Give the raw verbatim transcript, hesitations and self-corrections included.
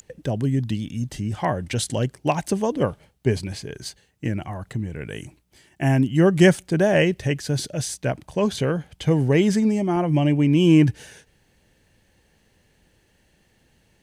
W D E T hard, just like lots of other businesses in our community. And your gift today takes us a step closer to raising the amount of money we need